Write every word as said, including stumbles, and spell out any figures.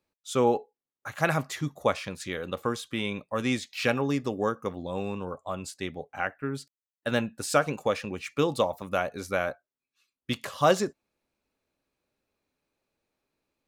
So I kind of have two questions here. And the first being, are these generally the work of lone or unstable actors? And then the second question, which builds off of that, is that because it